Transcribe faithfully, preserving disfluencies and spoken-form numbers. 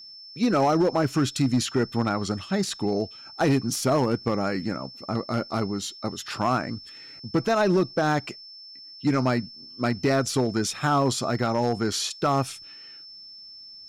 you know, I wrote my first T V script when I was in high school. I didn't sell it, but I, you know, I, I, I was, I was trying. But then I look back, you know, my, my dad sold his house. I got all this stuff.